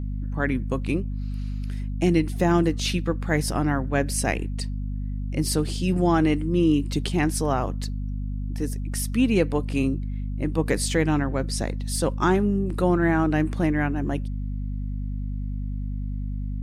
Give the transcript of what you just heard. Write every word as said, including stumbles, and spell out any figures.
party booking, and had found a cheaper price on our website. And so he wanted me to cancel out this Expedia booking and book it straight on our website. So I'm going around, I'm playing around, I'm like,